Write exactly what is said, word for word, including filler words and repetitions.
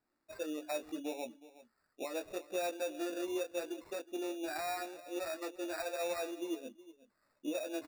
سيحاسبهم. ولا شك أن الذرية بالشكل العام نعمة على والديهم، لأن